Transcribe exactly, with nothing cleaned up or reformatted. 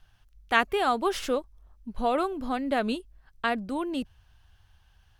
তাতে অবশ্য ভড়ংভণ্ডামি আর দুর্নীতি